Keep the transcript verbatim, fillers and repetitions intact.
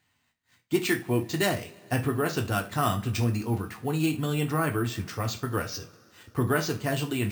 Get your quote today at Progressive dot com to join the over twenty-eight million drivers who trust Progressive. Progressive Casualty Insurance